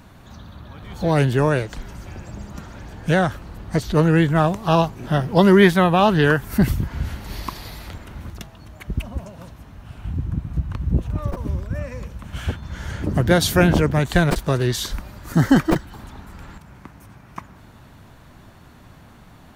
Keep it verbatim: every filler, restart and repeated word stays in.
Oh, I enjoy it. Yeah, that's the only reason I'll, I'll uh, only reason I'm out here. My best friends are my tennis buddies.